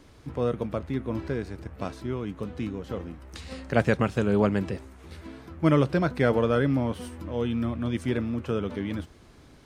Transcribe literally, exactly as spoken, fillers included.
poder compartir con ustedes este espacio y contigo, Jordi. Gracias, Marcelo, igualmente. Bueno, los temas que abordaremos hoy no, no difieren mucho de lo que viene